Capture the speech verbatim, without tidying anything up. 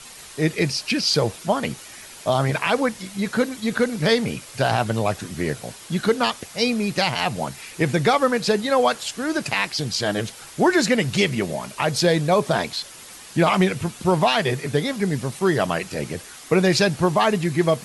It, it's just so funny. I mean, I would, you couldn't, you couldn't pay me to have an electric vehicle. You could not pay me to have one. If the government said, you know what, screw the tax incentives, we're just going to give you one, I'd say, no, thanks. You know, I mean, pr- provided, if they give it to me for free, I might take it. But if they said, provided you give up